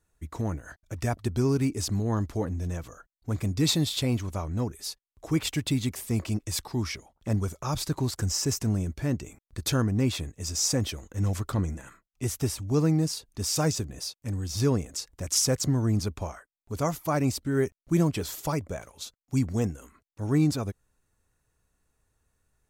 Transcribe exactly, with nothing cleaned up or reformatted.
Corner. Adaptability is more important than ever. When conditions change without notice, quick strategic thinking is crucial. And with obstacles consistently impending, determination is essential in overcoming them. It's this willingness, decisiveness, and resilience that sets Marines apart. With our fighting spirit, we don't just fight battles, we win them. Marines are the